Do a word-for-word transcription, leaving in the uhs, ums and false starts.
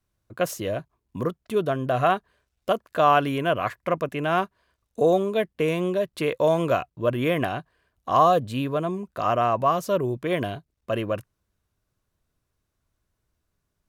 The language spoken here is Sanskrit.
चालकस्य मृत्युदण्डः तत्कालीनराष्ट्रपतिना ओङ्ग टेङ्ग चेओङ्ग वर्येण आजीवनं कारावासरूपेण परिवर्तितः।